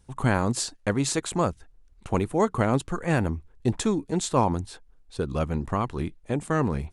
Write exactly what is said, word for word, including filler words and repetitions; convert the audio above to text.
crowns every six months, twenty-four crowns per annum in two instalments," said Levin promptly and firmly.